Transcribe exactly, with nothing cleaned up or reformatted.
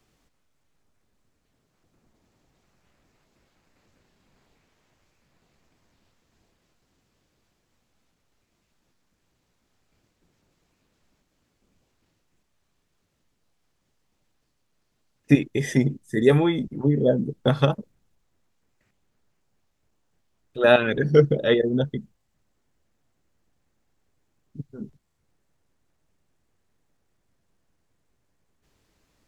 Sí, sí, sería muy, muy raro. Ajá, claro. Hay algunos que...